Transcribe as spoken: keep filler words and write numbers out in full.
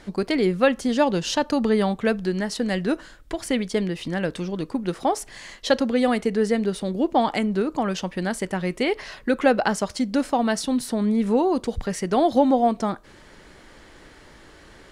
De côté, les Voltigeurs de Châteaubriand, club de National deux, pour ses huitièmes de finale, toujours de Coupe de France. Châteaubriand était deuxième de son groupe en N deux quand le championnat s'est arrêté. Le club a sorti deux formations de son niveau au tour précédent, Romorantin